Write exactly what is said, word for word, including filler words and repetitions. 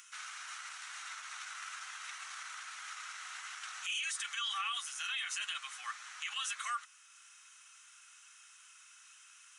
He used to build houses. I think I've said that before. He was a carpenter.